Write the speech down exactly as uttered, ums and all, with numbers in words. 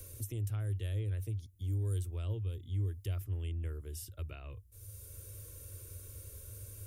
the entire day, and I think you were as well, but you were definitely nervous about